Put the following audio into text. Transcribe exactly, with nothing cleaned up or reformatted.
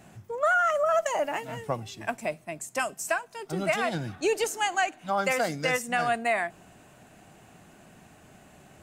I love it. I, I promise you. Okay, thanks. Don't stop. Don't do I'm not that. Doing anything. You just went like, no, I'm there's, saying there's, there's no, no one there.